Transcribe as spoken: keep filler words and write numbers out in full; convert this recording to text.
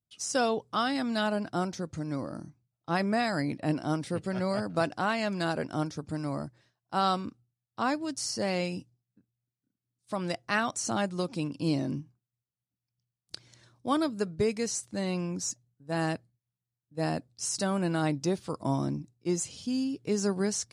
So I am not an entrepreneur. I married an entrepreneur, but I am not an entrepreneur. Um, I would say from the outside looking in, one of the biggest things that that Stone and I differ on is he is a risk